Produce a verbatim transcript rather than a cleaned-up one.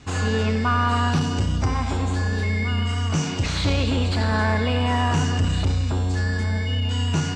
喜马在喜马睡着了。